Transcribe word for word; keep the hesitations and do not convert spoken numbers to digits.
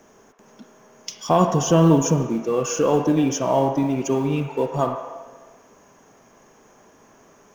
哈特山路圣彼得是奥地利上奥地利州因河畔